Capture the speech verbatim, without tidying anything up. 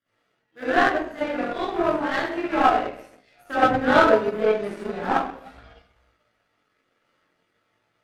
Remember to take a full course on antibiotics, starting now when you take this food out.